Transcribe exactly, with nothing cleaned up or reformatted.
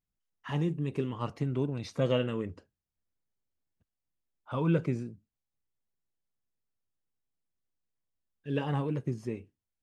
هندمج المهارتين دول ونشتغل انا وانت. هقول لك ازاي. لا، انا هقول لك ازاي.